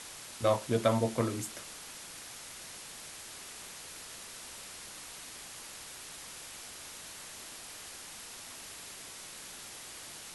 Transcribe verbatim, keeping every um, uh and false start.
No, yo tampoco lo he visto.